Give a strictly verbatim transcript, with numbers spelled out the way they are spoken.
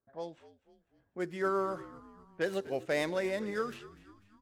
with your physical family and your